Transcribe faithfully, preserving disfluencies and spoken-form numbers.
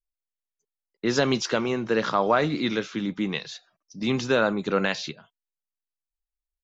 És a mig camí entre Hawaii i les Filipines, dins de la Micronèsia.